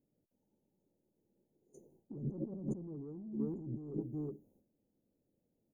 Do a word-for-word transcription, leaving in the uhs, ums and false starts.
La température moyenne est de, de